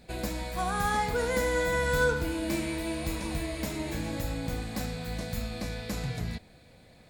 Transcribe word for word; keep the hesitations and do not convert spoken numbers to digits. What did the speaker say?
I will be.